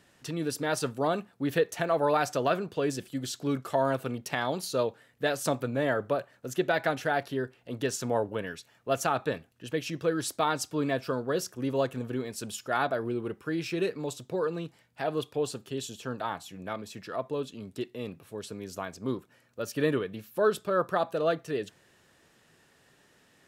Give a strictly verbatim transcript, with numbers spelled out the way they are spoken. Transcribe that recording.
Continue this massive run. We've hit ten of our last eleven plays if you exclude Karl-Anthony Towns, so that's something there. But let's get back on track here and get some more winners. Let's hop in. Just make sure you play responsibly, natural and risk. Leave a like in the video and subscribe. I really would appreciate it. And most importantly, have those post notifications turned on so you do not miss future uploads and you can get in before some of these lines move. Let's get into it. The first player prop that I like today is